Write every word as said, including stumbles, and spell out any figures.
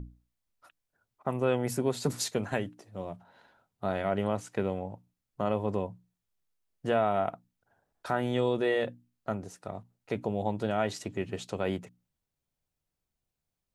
犯罪を見過ごしてほしくないっていうのが、はい、ありますけども。なるほど。じゃあ、寛容で、なんですか？結構もう本当に愛してくれる人がいいって。